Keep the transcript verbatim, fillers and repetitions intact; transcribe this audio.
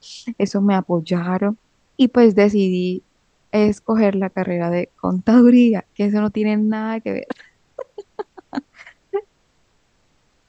eso me apoyaron y pues decidí escoger la carrera de contaduría, que eso no tiene nada que ver.